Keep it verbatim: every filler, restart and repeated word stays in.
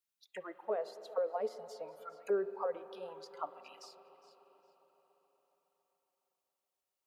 to requests for licensing from third-party games companies.